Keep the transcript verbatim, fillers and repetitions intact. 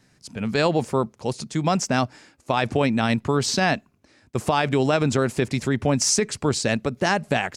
It's been available for close to two months now, five point nine percent. The five to elevens are at fifty-three point six percent, but that vaccine